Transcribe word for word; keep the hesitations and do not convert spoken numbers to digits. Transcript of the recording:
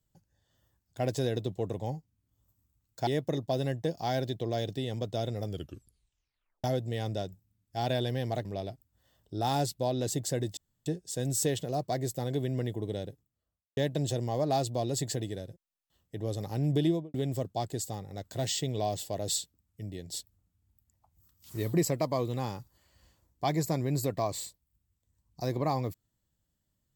கிடச்சதை எடுத்து போட்டிருக்கோம். ஏப்ரல் பதினெட்டு ஆயிரத்தி தொள்ளாயிரத்தி எண்பத்தாறு நடந்திருக்கு. ஜாவேத் மியாந்தாத் யார் யாரையுமே மறக்க முடியல. லாஸ்ட் பாலில் சிக்ஸ் அடிச்சு சென்சேஷனலாக பாகிஸ்தானுக்கு வின் பண்ணி கொடுக்குறாரு. சேட்டன் சர்மாவை லாஸ்ட் பாலில் சிக்ஸ் அடிக்கிறாரு. It was an unbelievable win for Pakistan and a crushing loss for us Indians. இது எப்படி செட்டப் ஆகுதுன்னா, பாகிஸ்தான் வின்ஸ் த டாஸ். அதுக்கப்புறம் அவங்க